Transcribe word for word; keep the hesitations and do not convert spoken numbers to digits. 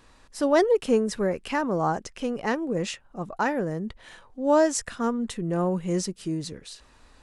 So when the kings were at Camelot, King Anguish of Ireland was come to know his accusers.